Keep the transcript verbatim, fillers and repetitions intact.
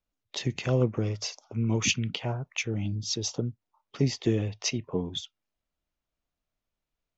To calibrate the motion capturing system, please do a T-pose.